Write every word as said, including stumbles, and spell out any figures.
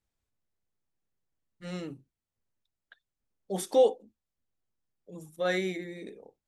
हम्म। उसको, वही,